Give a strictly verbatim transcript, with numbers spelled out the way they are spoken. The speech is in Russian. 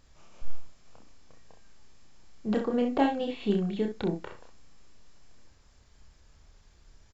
документальный фильм ютуб